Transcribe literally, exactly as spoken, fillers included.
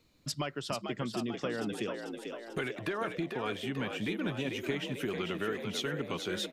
Microsoft becomes a new player in the field. But there are people, as you mentioned, even in the education field, that are very concerned about this.